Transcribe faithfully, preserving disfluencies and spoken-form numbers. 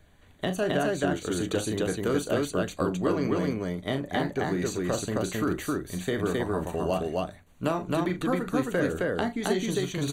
Anti-vaxxers are suggesting that those experts are willingly and actively suppressing the truth in favor of a harmful lie. Now, to be perfectly fair, accusations